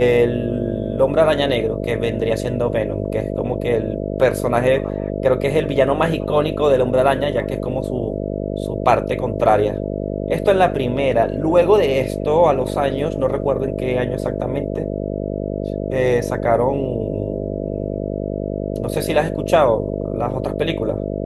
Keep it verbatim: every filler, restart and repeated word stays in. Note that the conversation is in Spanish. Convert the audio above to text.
el hombre araña negro, que vendría siendo Venom, que es como que el personaje, creo que es el villano más icónico del hombre araña, ya que es como su, su parte contraria. Esto es la primera. Luego de esto, a los años, no recuerdo en qué año exactamente, eh, sacaron, no sé si las has escuchado, las otras películas.